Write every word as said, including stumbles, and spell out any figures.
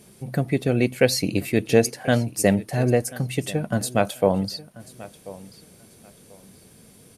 computer literacy if you just hand them tablets, computers, and smartphones.